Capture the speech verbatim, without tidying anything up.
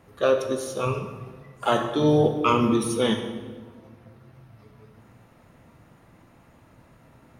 quatre cents à Tour-en-Bessin.